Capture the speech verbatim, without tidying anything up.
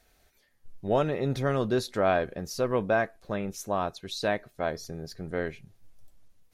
One internal disk drive and several backplane slots were sacrificed in this conversion.